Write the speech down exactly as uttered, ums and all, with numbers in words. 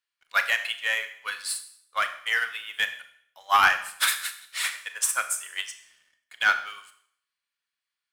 like M P J was like barely even alive in the Sun series, could not move.